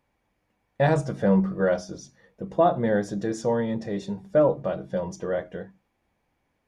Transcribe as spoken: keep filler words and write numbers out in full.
As the film progresses, the plot mirrors the disorientation felt by the film's director.